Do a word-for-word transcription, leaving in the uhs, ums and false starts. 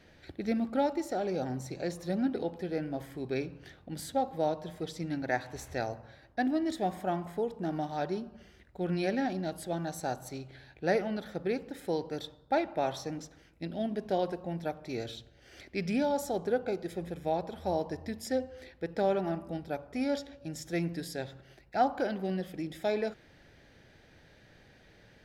Die Demokratiese Alliansie eis dringende optrede in Mafube om swak watervoorsiening reg te stel. Inwoners van Frankfurt, Namahadi, Cornelia en Atswana-Satsi ly onder gebreekte filters, pypbarsings en onbetaalde kontrakteurs. Die D A sal druk uitoefen vir watergehalte toetse, betaling aan kontrakteurs en streng toesig. Elke inwoner verdien veilig